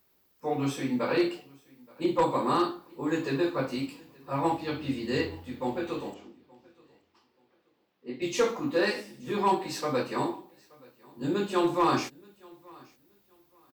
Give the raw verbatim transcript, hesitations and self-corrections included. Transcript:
פונדושווין בריק, ניפופמה, ולתבה pratique, à remplir puis vider, tu pompes ton chou. Et puis Tchop Kouté, durant qu'il sera battant, ne me tient devant un chou.